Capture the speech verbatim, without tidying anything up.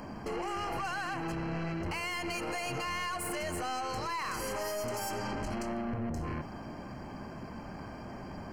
Anything else is a laugh.